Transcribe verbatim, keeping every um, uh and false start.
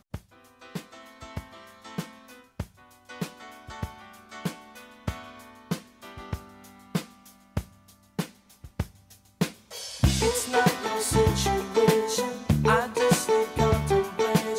It's not no situation, I just need contemplation.